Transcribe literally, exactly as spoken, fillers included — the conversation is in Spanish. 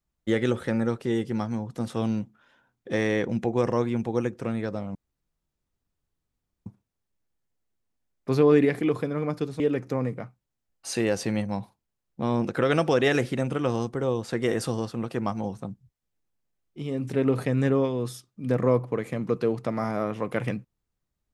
ya que los géneros que, que más me gustan son eh, un poco de rock y un poco de electrónica también. Entonces vos dirías que los géneros que más te gustan son electrónica. Sí, así mismo. No, creo que no podría elegir entre los dos, pero sé que esos dos son los que más me gustan. Y entre los géneros de rock, por ejemplo, ¿te gusta más rock argentino?